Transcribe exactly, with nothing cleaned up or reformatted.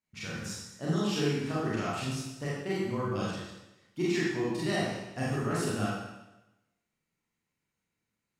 insurance, and they'll show you coverage options that fit your budget. Get your quote today at Progressive dot com.